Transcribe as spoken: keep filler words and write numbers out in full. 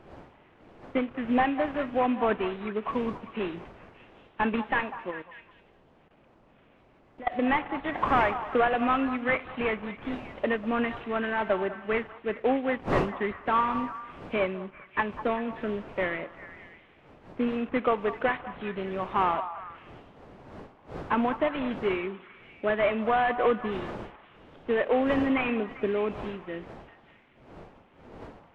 Since as members of one body you were called to peace, and be thankful. Let the message of Christ dwell among you richly as you teach and admonish one another with, with, with all wisdom through psalms, hymns, and songs from the Spirit, singing to God with gratitude in your hearts. And whatever you do, whether in word or deed, do it all in the name of the Lord Jesus,